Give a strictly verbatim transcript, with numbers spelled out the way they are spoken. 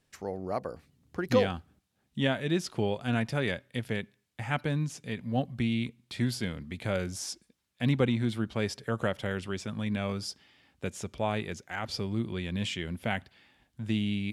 natural rubber. Pretty cool. Yeah. Yeah, it is cool. And I tell you, if it happens, it won't be too soon, because anybody who's replaced aircraft tires recently knows that supply is absolutely an issue. In fact, the